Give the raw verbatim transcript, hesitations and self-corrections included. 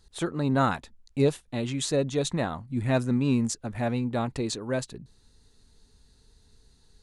Certainly not, if, as you said just now, you have the means of having Dantes arrested.